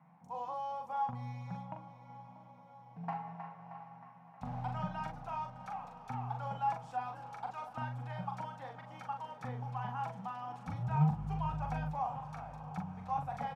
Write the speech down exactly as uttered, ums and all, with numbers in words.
over me. I don't like to talk, I don't like to shout. I just like to day my own day, making my own day, move my hand to mouth without too much of effort. Because I get